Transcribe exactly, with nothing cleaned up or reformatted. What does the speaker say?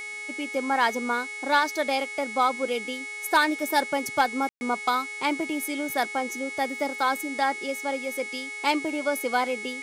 MP తిమ్మరాజమ్మ, రాష్ట్ర director బాబు రెడ్డి, స్థానిక సర్పంచ్ పద్మ తిమ్మప్ప, ఎంపీటీసీలు, సర్పంచ్లు తదితర తహసీల్దార్ ఈశ్వరయ్య శెట్టి, ఎంపీడీఓ శివారెడ్డి,